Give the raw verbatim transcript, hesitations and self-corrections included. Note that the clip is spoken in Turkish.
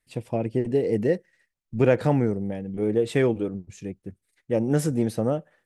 işte fark ede ede bırakamıyorum yani. Böyle şey oluyorum sürekli. Yani nasıl diyeyim sana?